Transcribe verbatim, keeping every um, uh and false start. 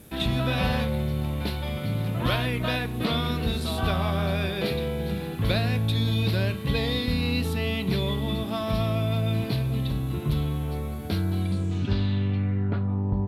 Right back from the start, back to that place in your heart.